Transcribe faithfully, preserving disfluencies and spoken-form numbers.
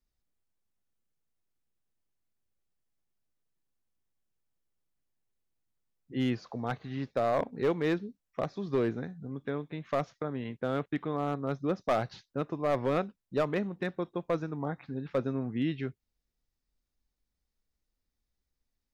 Isso, com marketing digital, eu mesmo faço os dois, né? Eu não tenho quem faça para mim. Então eu fico lá nas duas partes, tanto lavando e ao mesmo tempo eu estou fazendo marketing, né, fazendo um vídeo.